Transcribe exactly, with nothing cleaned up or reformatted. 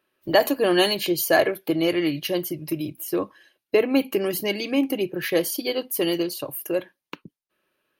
Dato che non è necessario ottenere le licenze di utilizzo, permette uno snellimento dei processi di adozione del software.